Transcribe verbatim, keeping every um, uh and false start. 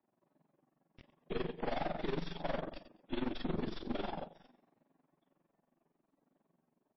It brought his heart into his mouth.